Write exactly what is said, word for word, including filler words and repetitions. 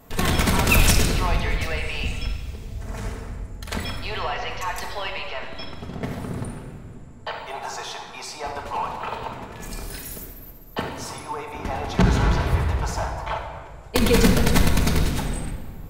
Destroyed your U A V. Utilizing T A C deploy beacon. In position. E C M deployed. C U A V energy reserves at fifty percent. Engaging.